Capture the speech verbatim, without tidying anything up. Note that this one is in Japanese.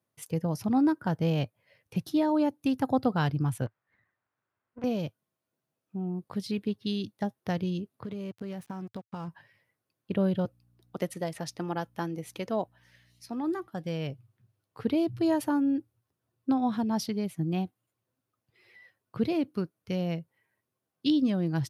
ですけど、その中で敵屋をやっていたことがあります。で、うん、くじ引きだったり、クレープ屋さんとか、いろいろお手伝いさしてもらったんですけど、その中でクレープ屋さんのお話ですね。クレープっていい匂いがし